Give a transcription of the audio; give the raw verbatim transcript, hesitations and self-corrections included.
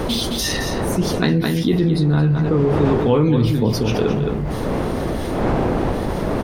sich einen vierdimensionalen Hyperwürfel räumlich vorzustellen.